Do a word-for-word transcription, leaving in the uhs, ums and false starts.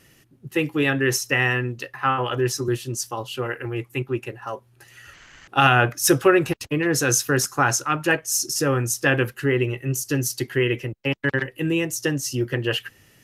think we understand how other solutions fall short, and we think we can help. Uh, supporting containers as first-class objects. So instead of creating an instance to create a container in the instance, you can just